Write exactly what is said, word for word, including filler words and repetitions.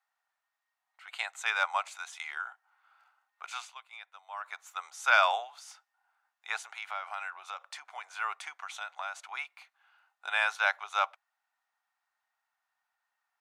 which we can't say that much this year, but just looking at the markets themselves, the S and P five hundred was up two point zero two percent last week. The NASDAQ was up